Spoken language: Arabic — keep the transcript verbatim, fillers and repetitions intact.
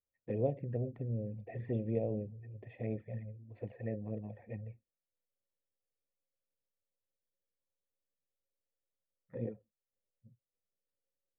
دلوقتي انت ممكن ما تحسش بيه أوي، انت شايف يعني المسلسلات برضه والحاجات دي. ايوه.